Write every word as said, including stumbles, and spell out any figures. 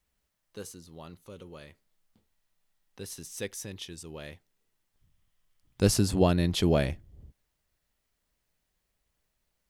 This is one foot away. This is six inches away. This is one inch away.